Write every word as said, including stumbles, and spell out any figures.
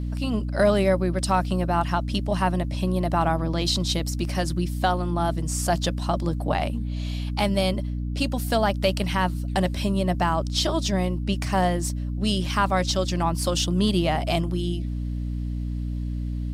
Earlier, we were talking about how people have an opinion about our relationships because we fell in love in such a public way. And then people feel like they can have an opinion about children because we have our children on social media and we